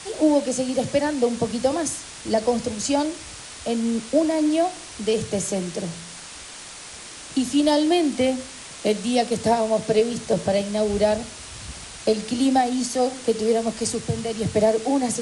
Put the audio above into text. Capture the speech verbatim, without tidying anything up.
Hubo que seguir esperando un poquito más la construcción en un año de este centro. Y finalmente, el día que estábamos previstos para inaugurar, el clima hizo que tuviéramos que suspender y esperar una semana.